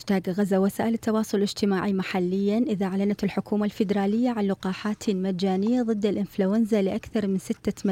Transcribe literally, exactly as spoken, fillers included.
هاشتاغ غزة. وسائل التواصل الاجتماعي محليا: إذا أعلنت الحكومة الفيدرالية عن لقاحات مجانية ضد الإنفلونزا لأكثر من ستة